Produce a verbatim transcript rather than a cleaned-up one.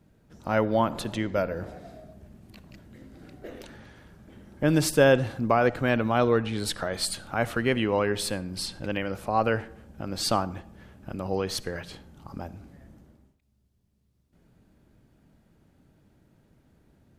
I want to do better. In the stead, and by the command of my Lord Jesus Christ, I forgive you all your sins. In the name of the Father, and the Son, and the Holy Spirit. Amen.